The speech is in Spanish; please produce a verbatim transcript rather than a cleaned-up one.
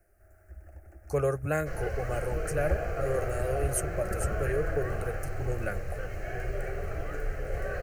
Color blanco o marrón claro, adornado en su parte superior por un retículo blanco.